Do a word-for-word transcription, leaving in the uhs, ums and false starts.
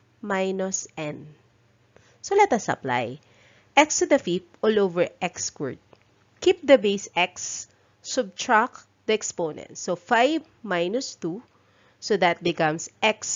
minus n. So let us apply. X to the fifth all over x squared. Keep the base x, subtract the exponent. So five minus two, so that becomes x